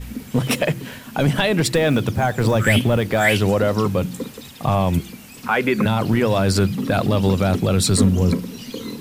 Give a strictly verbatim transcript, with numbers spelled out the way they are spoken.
Like, I, I mean, I understand that the Packers like athletic guys or whatever, but um, I did not realize that that level of athleticism was